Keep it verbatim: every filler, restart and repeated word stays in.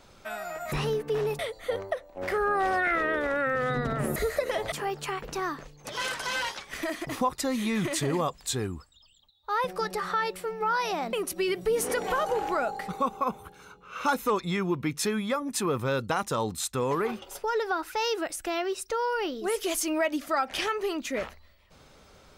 Baby Toy tractor. What are you two up to? I've got to hide from Ryan. Need to be the beast of Bubblebrook. Oh, I thought you would be too young to have heard that old story. It's one of our favourite scary stories. We're getting ready for our camping trip.